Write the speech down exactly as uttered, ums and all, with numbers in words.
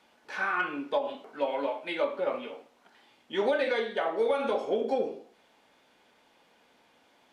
攤凍落落呢個薑油。如果你個油嘅溫度好高，